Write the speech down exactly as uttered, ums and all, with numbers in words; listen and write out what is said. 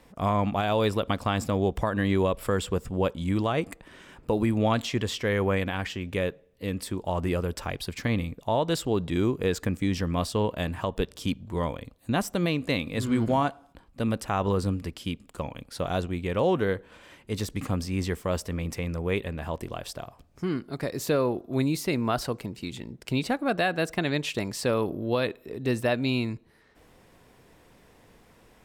Um, I always let my clients know we'll partner you up first with what you like, but we want you to stray away and actually get into all the other types of training. All this will do is confuse your muscle and help it keep growing. And that's the main thing is mm. we want the metabolism to keep going. So as we get older, it just becomes easier for us to maintain the weight and the healthy lifestyle. Hmm. Okay. So when you say muscle confusion, can you talk about that? That's kind of interesting. So what does that mean?